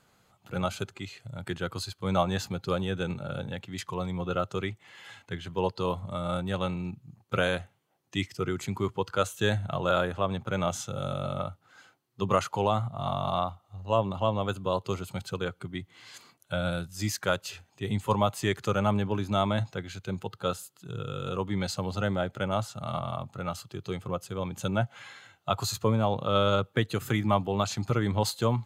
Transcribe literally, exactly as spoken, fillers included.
pre nás všetkých, keďže ako si spomínal, nie sme tu ani jeden nejaký vyškolení moderátori, takže bolo to nielen pre tých, ktorí účinkujú v podcaste, ale aj hlavne pre nás dobrá škola a hlavná, hlavná vec bola to, že sme chceli akoby získať tie informácie, ktoré nám neboli známe, takže ten podcast robíme samozrejme aj pre nás a pre nás sú tieto informácie veľmi cenné. Ako si spomínal, Peťo Friedman bol našim prvým hosťom,